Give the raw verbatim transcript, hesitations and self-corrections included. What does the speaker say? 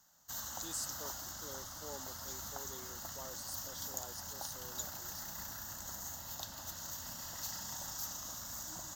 This particular form of encoding requires a specialized cursor mechanism.